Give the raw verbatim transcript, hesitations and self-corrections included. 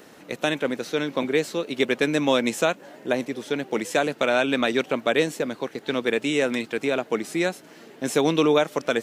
están en tramitación en el Congreso y que pretenden modernizar las instituciones policiales para darle mayor transparencia, mejor gestión operativa y administrativa a las policías. En segundo lugar, fortalecer